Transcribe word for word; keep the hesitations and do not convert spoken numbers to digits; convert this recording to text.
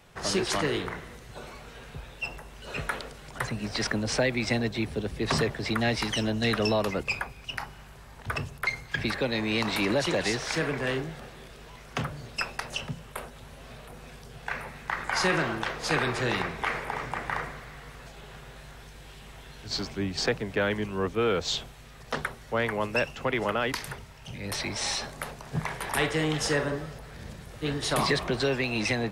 sixteen. I think he's just going to save his energy for the fifth set because he knows he's going to need a lot of it. If he's got any energy left, Six, that is. seventeen. seven seventeen. This is the second game in reverse. Wang won that twenty-one eight. Yes, he's... eighteen seven. Inside. He's just preserving his energy.